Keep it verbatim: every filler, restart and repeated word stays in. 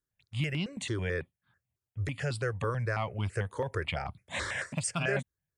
get into it because they're burned out with their corporate job. So they're